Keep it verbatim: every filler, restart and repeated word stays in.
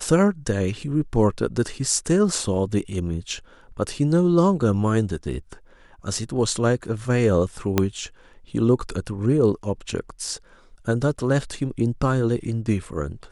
Third day he reported that he still saw the image, but he no longer minded it, as it was like a veil through which he looked at real objects, and that left him entirely indifferent.